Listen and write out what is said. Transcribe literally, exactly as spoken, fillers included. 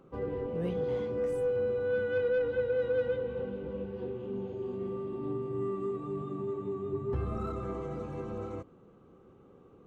Relax.